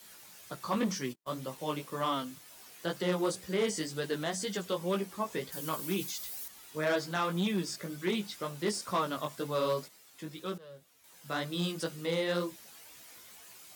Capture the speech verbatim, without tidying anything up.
a commentary on the Holy Quran, that there was places where the message of the Holy Prophet had not reached, whereas now news can reach from this corner of the world to the other by means of mail,